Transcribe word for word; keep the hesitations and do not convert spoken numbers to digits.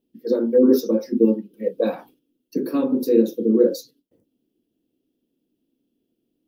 because I'm nervous about your ability to pay it back, to compensate us for the risk.